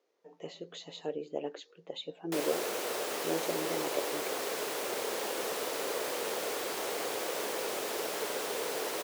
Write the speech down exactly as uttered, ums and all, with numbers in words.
actes successoris de l'explotació familiar no generen aquest increment.